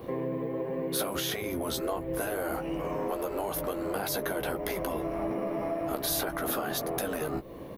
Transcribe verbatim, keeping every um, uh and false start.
So she was not there when the Northmen massacred her people and sacrificed Dillion.